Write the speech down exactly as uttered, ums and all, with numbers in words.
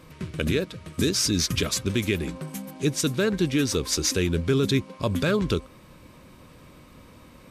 And yet, this is just the beginning. Its advantages of sustainability are bound to